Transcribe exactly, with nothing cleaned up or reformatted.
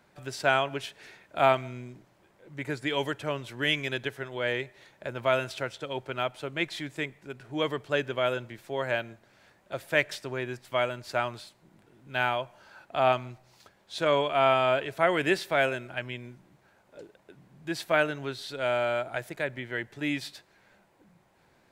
the sound, which um, because the overtones ring in a different way and the violin starts to open up. So it makes you think that whoever played the violin beforehand affects the way this violin sounds now. Um, so uh, if I were this violin, I mean, uh, this violin was, uh, I think I'd be very pleased